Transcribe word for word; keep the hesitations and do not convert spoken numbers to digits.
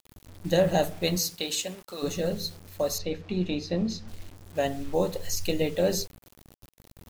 There have been station closures for safety reasons when both escalators